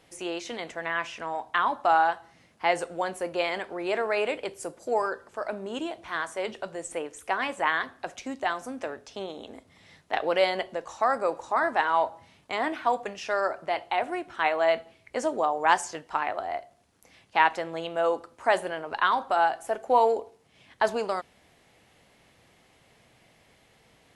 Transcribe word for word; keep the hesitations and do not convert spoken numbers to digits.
Association International, ALPA, has once again reiterated its support for immediate passage of the Safe Skies Act of two thousand thirteen. That would end the cargo carve-out and help ensure that every pilot is a well-rested pilot. Captain Lee Moak, president of ALPA, said, quote, "As we learn